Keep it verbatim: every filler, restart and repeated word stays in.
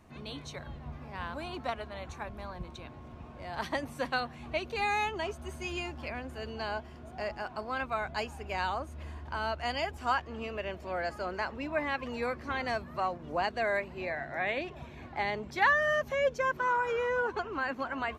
nature. Yeah. Way better than a treadmill in a gym. Yeah, and so, hey Karen, nice to see you. Karen's in uh, a, a, one of our ISA gals. Uh, and it's hot and humid in Florida, so in that we were having your kind of uh, weather here, right? And Jeff, hey Jeff, how are you? my, one of my